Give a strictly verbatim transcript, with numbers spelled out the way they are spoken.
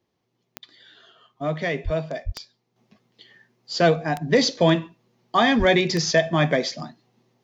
Okay, perfect. So at this point, I am ready to set my baseline.